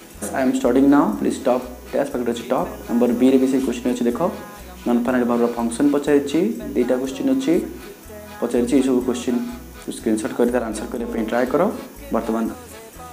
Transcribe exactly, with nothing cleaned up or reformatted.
I am starting now. Please stop. Test packet अच्छी top. Number B रे भी से क्वेश्चन अच्छी देखो. Non finite भाग रो फंक्शन पचारिची. दीटा क्वेश्चन अच्छी. पचारिची ये सब क्वेश्चन स्क्रीनशॉट कर तार आंसर करने पे ट्राई करो. वर्तमान